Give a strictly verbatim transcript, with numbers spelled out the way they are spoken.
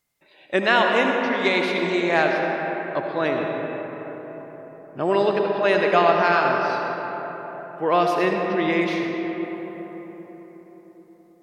And now in creation, he has a plan. And I want to look at the plan that God has for us in creation.